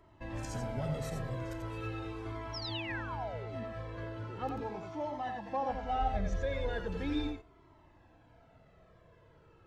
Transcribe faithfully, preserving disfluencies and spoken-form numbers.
It's wonderful. I'm gonna float like a butterfly and sting like a bee.